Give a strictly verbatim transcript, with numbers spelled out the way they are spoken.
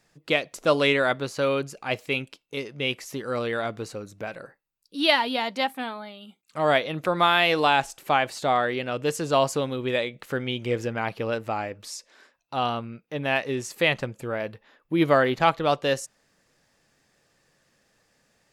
get to the later episodes, I think it makes the earlier episodes better. Yeah, yeah, definitely. All right, and for my last five star, you know, this is also a movie that for me gives immaculate vibes, um, and that is Phantom Thread. We've already talked about this.